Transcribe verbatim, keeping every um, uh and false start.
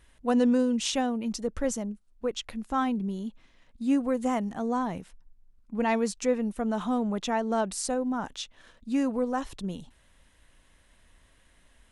When the moon shone into the prison which confined me, you were then alive. When I was driven from the home which I loved so much, you were left me.